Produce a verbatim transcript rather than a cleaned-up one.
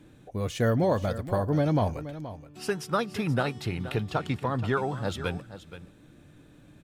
We'll share more about the program in a moment. Since nineteen nineteen, Kentucky Farm Bureau has been